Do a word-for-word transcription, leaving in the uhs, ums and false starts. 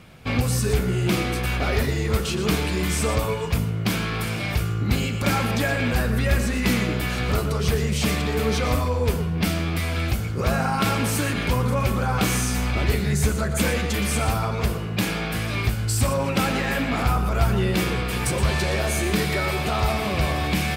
Musím jít a její oči lehký jsou. Mí pravdě nevěří, protože jí všichni lžou. Lehám si pod obraz a někdy se tak cítím sám. Jsou na něm havrani, co letěj asi někam tam.